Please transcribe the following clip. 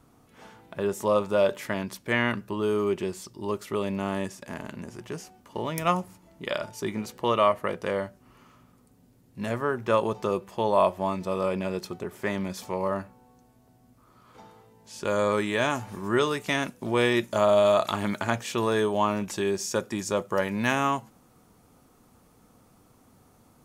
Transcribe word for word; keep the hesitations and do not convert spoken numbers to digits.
I just love that transparent blue. It just looks really nice. And is it just pulling it off? Yeah, so you can just pull it off right there. Never dealt with the pull-off ones, although I know that's what they're famous for. So yeah, really can't wait. Uh, I'm actually wanted to set these up right now.